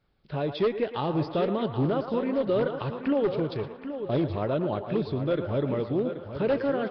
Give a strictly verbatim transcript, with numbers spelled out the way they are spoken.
થાય છે કે આ વિસ્તારમાં ગુનાખોરીનો દર આટલો ઓછો છે. અહીં ભાડાનું આટલું સુંદર ઘર મળવું ખરેખર